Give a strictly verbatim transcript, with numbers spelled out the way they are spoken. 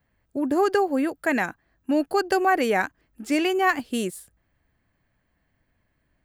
ᱩᱰᱷᱟᱹᱣ ᱫᱚ ᱦᱩᱭᱩᱜ ᱠᱟᱱᱟ ᱢᱳᱠᱫᱚᱢᱟ ᱨᱮᱭᱟᱜ ᱡᱮᱞᱮᱧᱟᱜ ᱦᱤᱸᱥ ᱾